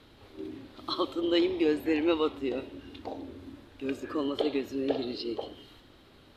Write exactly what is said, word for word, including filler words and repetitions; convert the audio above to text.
Altındayım, gözlerime batıyor. Gözlük olmasa gözüme girecek.